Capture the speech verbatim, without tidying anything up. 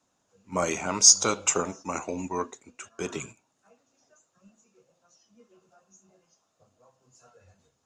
My hamster turned my homework into bedding.